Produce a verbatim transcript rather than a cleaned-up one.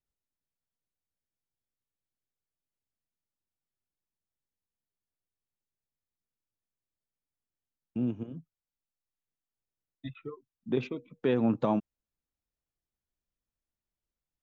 Uhum. Deixa eu, deixa eu te perguntar.